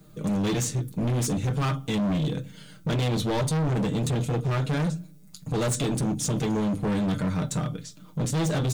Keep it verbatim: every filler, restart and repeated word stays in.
on the latest hip news in hip-hop and media. My name is Walter, one of the interns for the podcast, but let's get into something more important like our hot topics. On today's episode,